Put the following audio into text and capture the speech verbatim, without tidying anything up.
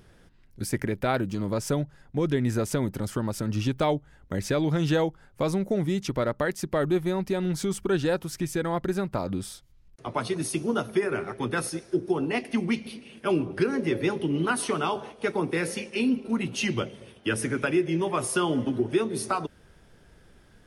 O secretário de Inovação, Modernização e Transformação Digital, Marcelo Rangel, faz um convite para participar do evento e anuncia os projetos que serão apresentados. A partir de segunda-feira acontece o Connect Week. É um grande evento nacional que acontece em Curitiba. E a Secretaria de Inovação do Governo do Estado